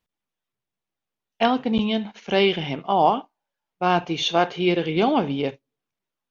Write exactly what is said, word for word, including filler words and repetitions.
Elkenien frege him ôf wa't dy swarthierrige jonge wie.